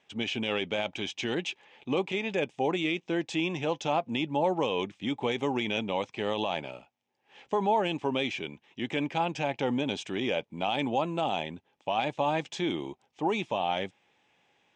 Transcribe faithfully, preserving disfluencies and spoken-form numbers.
Missionary Baptist Church, located at forty-eight thirteen Hilltop Needmore Road, Fuquay-Varina, North Carolina. For more information, you can contact our ministry at nine one nine, five five two, three five